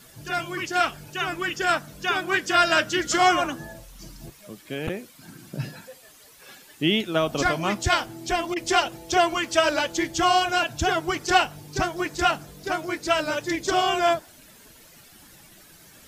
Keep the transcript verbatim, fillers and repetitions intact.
Changuicha, changuicha, changuicha, la chichona. Ok. Y la otra toma. Changuicha, changuicha, changuicha, la chichona. Changuicha, changuicha, changuicha, la chichona.